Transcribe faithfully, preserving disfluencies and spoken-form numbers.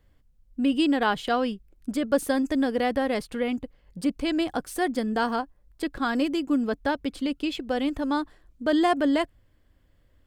मिगी नराशा होई जे बसंत नगरै दा रैस्टोरैंट जित्थै में अक्सर जंदा हा च खाने दी गुणवत्ता पिछले किश ब'रें थमां बल्लै बल्लै